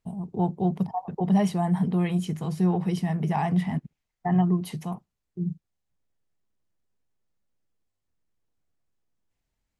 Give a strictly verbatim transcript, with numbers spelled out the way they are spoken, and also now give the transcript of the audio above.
呃，我我不太我不太喜欢很多人一起走，所以我会喜欢比较安全单的路去走。嗯